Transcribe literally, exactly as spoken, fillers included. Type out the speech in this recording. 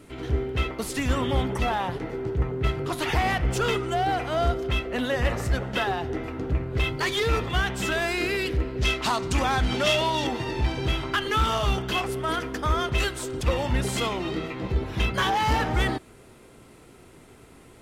but still won't cry. Cause I had true love and let it slip by. Now you might say, how do I know? I know cause my conscience told me so. Now every